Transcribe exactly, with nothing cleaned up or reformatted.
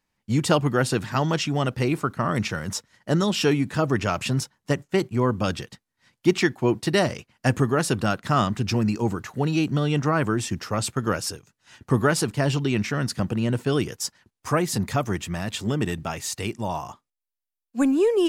You tell Progressive how much you want to pay for car insurance, and they'll show you coverage options that fit your budget. Get your quote today at Progressive dot com to join the over twenty-eight million drivers who trust Progressive. Progressive Casualty Insurance Company and Affiliates. Price and coverage match limited by state law. When you need